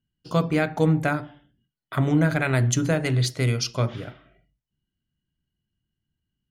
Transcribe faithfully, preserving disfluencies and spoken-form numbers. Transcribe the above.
L'espectroscòpia compta amb una gran ajuda de l'estereoscòpia.